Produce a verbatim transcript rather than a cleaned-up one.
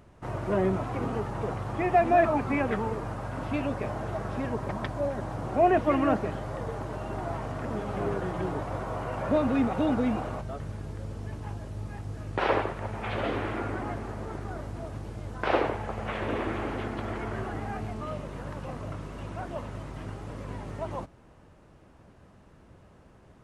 Nej, se där med på sidan. Siruke, siruke. Hon är formulaske. Hon bo ima, hon bo ima.